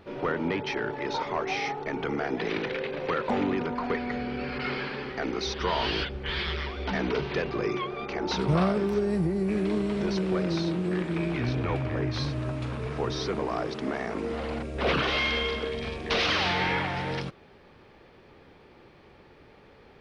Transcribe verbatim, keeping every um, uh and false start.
where nature is harsh and demanding, where only the quick and the strong and the deadly can survive. This place is no place for civilized man.